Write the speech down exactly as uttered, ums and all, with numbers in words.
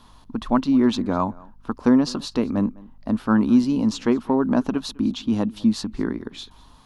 But twenty years ago, for clearness of statement and for an easy and straightforward method of speech, he had few superiors.